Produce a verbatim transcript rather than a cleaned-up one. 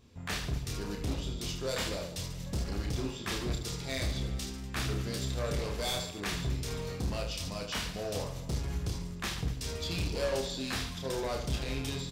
It reduces the stress level. It reduces the risk of cancer. It prevents cardiovascular disease, and much, much more. T L C Total Life Changes